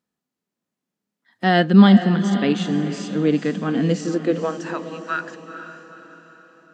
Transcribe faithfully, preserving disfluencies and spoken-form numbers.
Uh, the mindful masturbation's a really good one, and this is a good one to help you work through